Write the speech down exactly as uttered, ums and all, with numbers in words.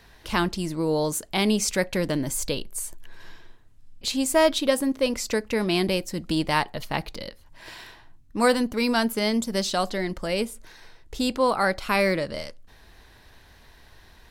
county's rules any stricter than the state's. She said she doesn't think stricter mandates would be that effective. More than three months into the shelter in place, people are tired of it.